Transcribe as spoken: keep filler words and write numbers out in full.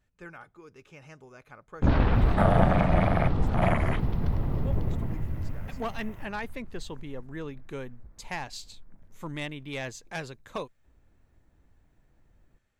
they're not good. They can't handle that kind of pressure. Well, and, and I think this will be a really good test for Manny Diaz as a coach.